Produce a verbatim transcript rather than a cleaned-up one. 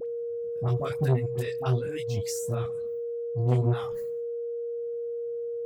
appartenente al regista Donna.